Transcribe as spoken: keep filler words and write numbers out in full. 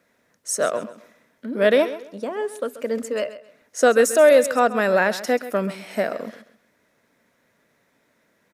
So, ready? Yes, let's get into it. So this story is called My Lash Tech from Hell.